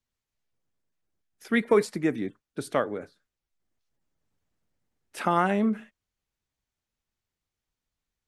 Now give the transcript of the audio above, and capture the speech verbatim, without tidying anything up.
Three quotes to give you to start with. Time